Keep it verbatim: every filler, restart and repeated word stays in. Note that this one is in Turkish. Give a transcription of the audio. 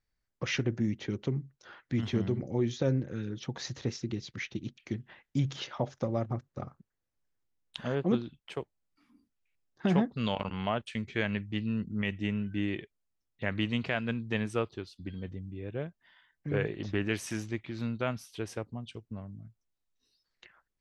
Aşırı büyütüyordum. Hı hı. Büyütüyordum. O yüzden e, çok stresli geçmişti ilk gün. İlk haftalar hatta. Evet, Ama bu çok çok normal çünkü yani bilmediğin bir, yani bildiğin kendini denize atıyorsun bilmediğin bir yere ve evet. belirsizlik yüzünden stres yapman çok normal.